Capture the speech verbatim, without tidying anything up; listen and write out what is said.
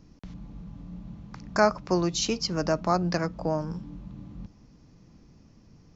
как получить водопад дракон